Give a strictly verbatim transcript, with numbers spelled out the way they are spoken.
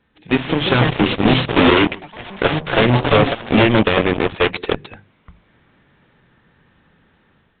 Wissenschaftlich nicht belegt, dass Trennkraft irgendeinen Effekt hätte.